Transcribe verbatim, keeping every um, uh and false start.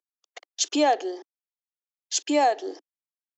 Spierdel, Spierdel.